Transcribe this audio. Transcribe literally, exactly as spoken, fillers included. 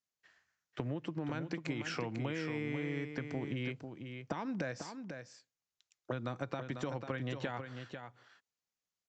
Тому тут момент Тому такий, момент що такий, ми, що ми типу, і, типу, і там десь, там десь на етапі на цього етапі прийняття, прийняття